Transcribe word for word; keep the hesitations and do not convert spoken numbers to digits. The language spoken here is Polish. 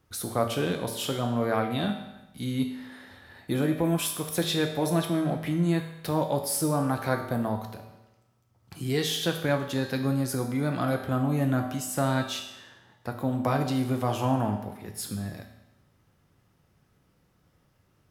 słuchaczy, ostrzegam lojalnie i jeżeli pomimo wszystko chcecie poznać moją opinię, to odsyłam na Carpe Noctem. Jeszcze wprawdzie tego nie zrobiłem, ale planuję napisać taką bardziej wyważoną, powiedzmy,